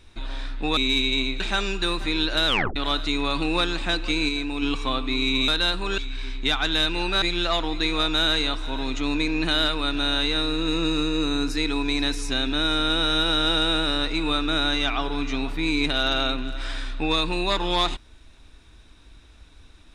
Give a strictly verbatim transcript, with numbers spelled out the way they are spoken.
والحمد في الآخرة وهو الحكيم الخبير له يعلم ما في الأرض وما يخرج منها وما ينزل من السماء وما يعرج فيها وهو الرحمن